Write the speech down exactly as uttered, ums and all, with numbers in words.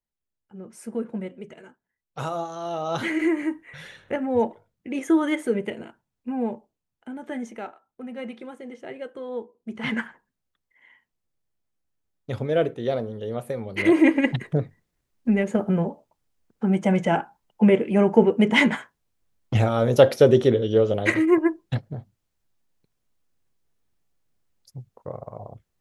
あの、すごい褒めるみたいな。あでも、理想ですみたいな。もう、あなたにしかお願いできませんでした。ありがとうみたいな。ー、いや褒められて嫌な人間いませんもんね。で、そう、あの、めちゃめちゃ褒める、喜ぶみたいな。いやー、めちゃくちゃできる営業じゃないですか。そっか。